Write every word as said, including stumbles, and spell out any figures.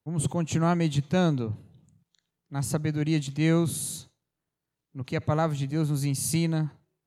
Vamos continuar meditando na sabedoria de Deus, no que a palavra de Deus nos ensina